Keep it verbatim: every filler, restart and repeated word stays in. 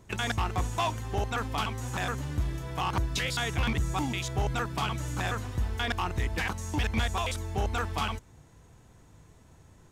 I'm on a boat, boulder farm, there. Chase, I'm on the boat, boulder farm, there. I'm on the deck with my boat, boulder farm.